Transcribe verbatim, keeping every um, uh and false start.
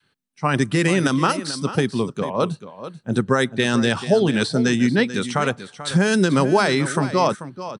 trying to get in amongst the people of God and to break down their holiness and their uniqueness, try to turn them away from God.